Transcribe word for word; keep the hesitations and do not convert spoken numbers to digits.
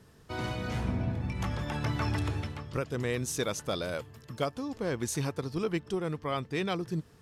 ප්‍රථමයෙන් සිරස්තල ගත වූ පැය විසිහතර තුළ වික්ටෝරියානු ප්‍රාන්තයෙන් අලුතින්